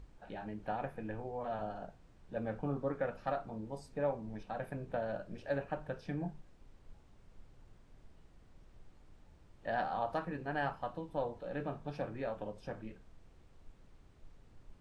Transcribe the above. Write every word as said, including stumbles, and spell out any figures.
يعني انت عارف اللي هو لما يكون البرجر اتحرق من النص كده ومش عارف انت مش قادر حتى تشمه. اعتقد ان انا حطيتها تقريبا اتناشر دقيقة او تلتاشر دقيقة.